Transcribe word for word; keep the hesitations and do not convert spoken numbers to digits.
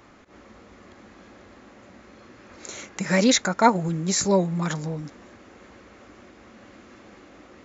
ты горишь как огонь ни слова марлон